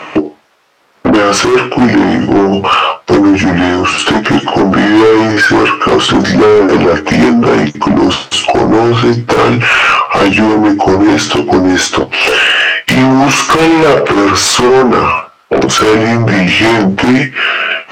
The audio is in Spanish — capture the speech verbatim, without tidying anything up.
Me acerco y le digo, bueno Julia, usted que convive ahí cerca, usted es la de la tienda y los conoce tal, ayúdame con esto, con esto. Y buscan la persona, o sea el indigente,